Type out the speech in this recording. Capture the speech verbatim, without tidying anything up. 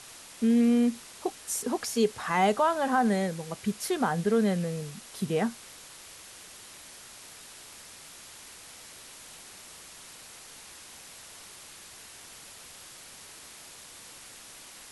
음, 혹시, 혹시 발광을 하는 뭔가 빛을 만들어내는 기계야?